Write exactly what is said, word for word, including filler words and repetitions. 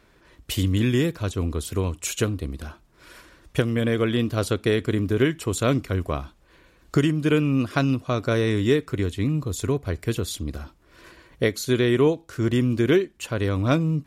비밀리에 가져온 것으로 추정됩니다. 벽면에 걸린 다섯 개의 그림들을 조사한 결과 그림들은 한 화가에 의해 그려진 것으로 밝혀졌습니다. 엑스레이로 그림들을 촬영한